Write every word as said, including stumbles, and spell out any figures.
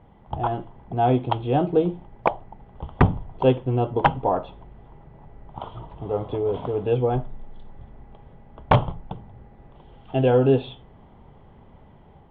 And now you can gently take the notebook apart. I'm going to uh, do it this way. And there it is.